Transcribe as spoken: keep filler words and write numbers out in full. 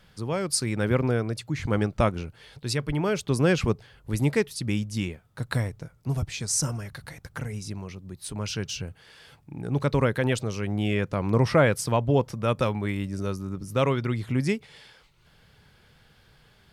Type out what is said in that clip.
называются, и, наверное, на текущий момент также. То есть я понимаю, что, знаешь, вот возникает у тебя идея какая-то, ну вообще самая какая-то crazy, может быть, сумасшедшая, ну, которая, конечно же, не там нарушает свобод, да, там, и, не знаю, здоровье других людей.